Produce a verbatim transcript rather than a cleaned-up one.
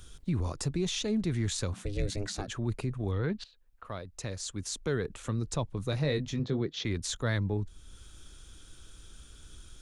"You ought to be ashamed of yourself for using such wicked words," cried Tess with spirit from the top of the hedge into which she had scrambled.